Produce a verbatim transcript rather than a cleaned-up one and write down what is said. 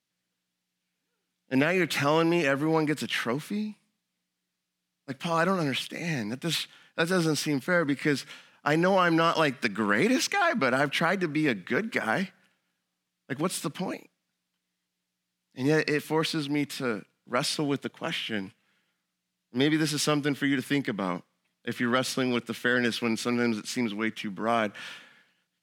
And now you're telling me everyone gets a trophy? Like, Paul, I don't understand. That, does, that doesn't seem fair because I know I'm not like the greatest guy, but I've tried to be a good guy. Like, what's the point? And yet it forces me to wrestle with the question. Maybe this is something for you to think about if you're wrestling with the fairness when sometimes it seems way too broad.